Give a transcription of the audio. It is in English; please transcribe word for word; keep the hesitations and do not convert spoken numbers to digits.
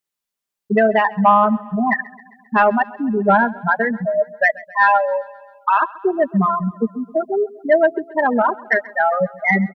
You know, that mom snack, how much we love motherhood, but how often as moms we can sort of feel like we kind of lost ourselves and